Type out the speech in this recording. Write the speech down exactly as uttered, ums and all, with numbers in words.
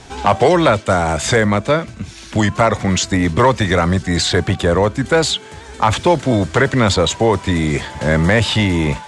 Από όλα τα θέματα που υπάρχουν στην πρώτη γραμμή της επικαιρότητας, αυτό που πρέπει να σας πω ότι ε, με έχει